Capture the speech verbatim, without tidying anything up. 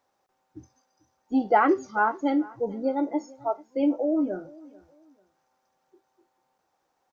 Die dann Zarten probieren es trotzdem ohne.